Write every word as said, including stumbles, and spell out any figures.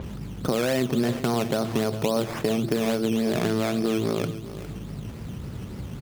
Korea International Hotel near Paul Shenton Avenue and Rangoon Road.